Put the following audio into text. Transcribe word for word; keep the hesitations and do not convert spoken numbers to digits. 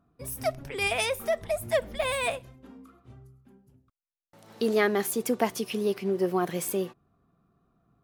S'il te plaît, s'il te plaît, s'il te plaît. Il y a un merci tout particulier que nous devons adresser